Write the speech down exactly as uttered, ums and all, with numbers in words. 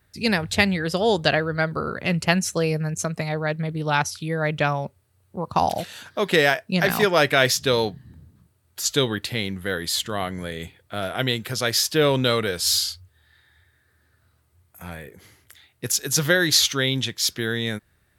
you know, ten years old that I remember intensely. And then something I read maybe last year, I don't recall. Okay. I, you know? I feel like I still, still retain very strongly. Uh, I mean, cause I still notice I, it's, it's a very strange experience.